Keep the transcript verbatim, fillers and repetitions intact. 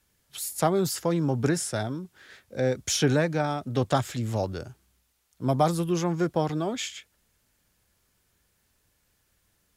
z całym swoim obrysem przylega do tafli wody. Ma bardzo dużą wyporność.